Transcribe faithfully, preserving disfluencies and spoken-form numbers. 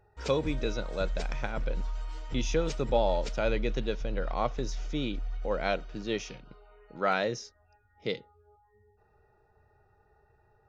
Kobe doesn't let that happen. He shows the ball to either get the defender off his feet or out of position. Rise, hit.